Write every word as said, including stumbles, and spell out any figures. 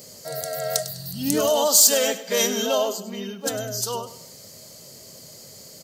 Yo sé que en los mil besos